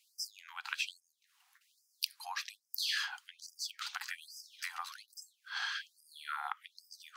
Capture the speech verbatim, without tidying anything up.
витрачені кошти, ці перспективі ці гроші, ці